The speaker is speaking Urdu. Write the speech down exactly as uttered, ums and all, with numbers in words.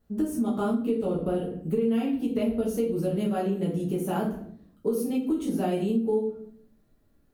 دس مقام کے طور پر گرینائٹ کی تہ پر سے گزرنے والی ندی کے ساتھ اس نے کچھ زائرین کو